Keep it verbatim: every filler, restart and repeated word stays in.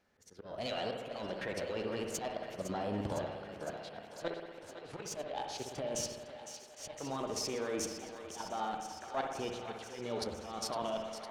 as well. Anyway, let's get on the cricket. We, we can save that for the main point. So, as we said, Ashes Test, second one of the series, have a great pitch for three nil to Barcelona.